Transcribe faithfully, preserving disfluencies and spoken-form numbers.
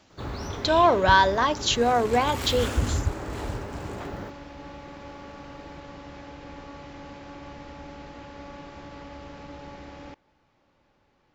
Dora likes your red jeans.